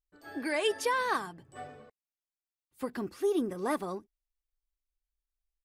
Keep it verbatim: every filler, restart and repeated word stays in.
Great job! For completing the level,